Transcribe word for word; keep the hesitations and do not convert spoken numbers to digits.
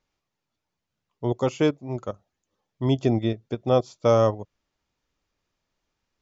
лукашенко митинги пятнадцатое августа